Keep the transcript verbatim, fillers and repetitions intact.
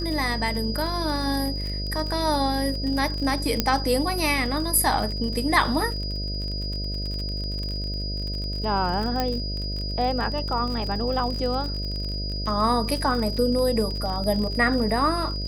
nên là bà đừng có có có nói nói chuyện to tiếng quá nha, nó nó sợ tiếng động á. Trời ơi, ê mà cái con này bà nuôi lâu chưa? Ồ, cái con này tôi nuôi được uh, gần một năm rồi đó.